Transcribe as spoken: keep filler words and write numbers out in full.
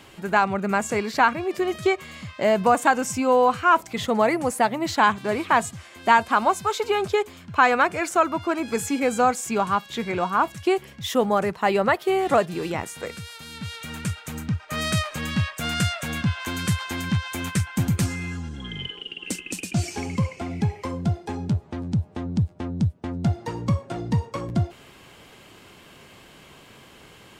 در مورد مسائل شهری میتونید که با صد و سی و هفت که شماره مستقیم شهرداری هست در تماس باشید یا اینکه پیامک ارسال بکنید به سی هزار سی و هفت چهل و هفت که شماره پیامک رادیو یزده.